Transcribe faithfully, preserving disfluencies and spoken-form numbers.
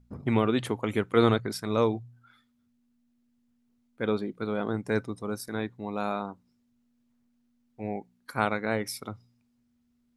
Y mejor dicho, cualquier persona que esté en la U. Pero sí, pues obviamente de tutores tiene ahí como la como carga extra.